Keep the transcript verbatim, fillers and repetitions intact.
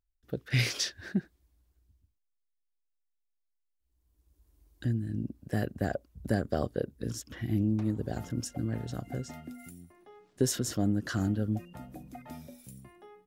Put paint. And then that that that velvet is hanging near the bathrooms in the writer's office. This was fun, the condom.